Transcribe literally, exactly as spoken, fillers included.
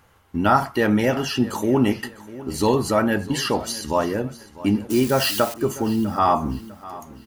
Nach der Mährischen Chronik soll seine Bischofsweihe in Eger stattgefunden haben.